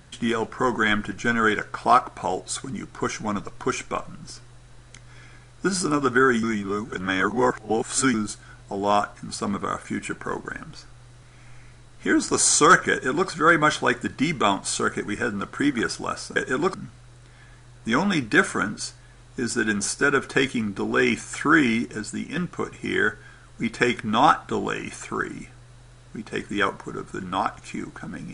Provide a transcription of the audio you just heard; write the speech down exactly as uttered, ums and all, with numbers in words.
H D L program to generate a clock pulse when you push one of the push buttons. This is another very useful and may use a lot in some of our future programs. Here's the circuit. It looks very much like the debounce circuit we had in the previous lesson. It looks, the only difference is that instead of taking delay three as the input here, we take not delay three. We take the output of the not cue coming in.